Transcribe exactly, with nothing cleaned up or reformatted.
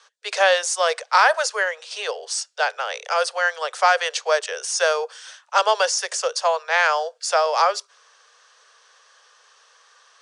Because, like, I was wearing heels that night. I was wearing, like, five-inch wedges. So, I'm almost six foot tall now. So, I was